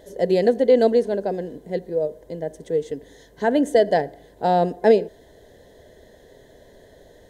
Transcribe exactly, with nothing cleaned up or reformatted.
At the end of the day, nobody's going to come and help you out in that situation. Having said that, um, I mean,